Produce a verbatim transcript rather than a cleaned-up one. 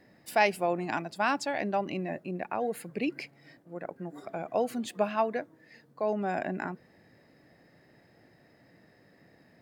Vijf woningen aan het water. En dan in de, in de oude fabriek, er worden ook nog uh, ovens behouden, komen een aantal